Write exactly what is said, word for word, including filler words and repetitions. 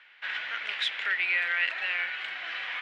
That looks prettier right there.